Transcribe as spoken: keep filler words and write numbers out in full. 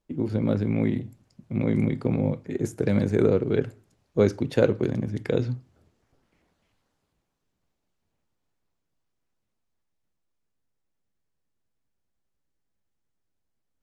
Y uf, se me hace muy, muy, muy como estremecedor ver o escuchar, pues en ese caso.